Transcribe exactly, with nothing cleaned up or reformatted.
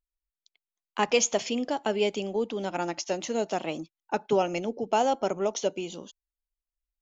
Aquesta finca havia tingut una gran extensió de terreny, actualment ocupada per blocs de pisos.